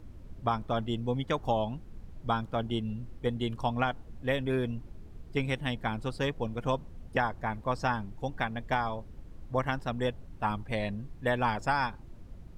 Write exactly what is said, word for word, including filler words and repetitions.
บางตอนดินบ่มีเจ้าของบางตอนดินเป็นดินของรัฐและอื่นๆจึงเฮ็ดให้การชดเชยผลกระทบจากการก่อสร้างโครงการดังกล่าวบ่ทันสำเร็จตามแผนและล่าช้า